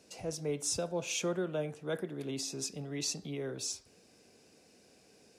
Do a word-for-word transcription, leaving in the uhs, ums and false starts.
has made several shorter-length record releases in recent years.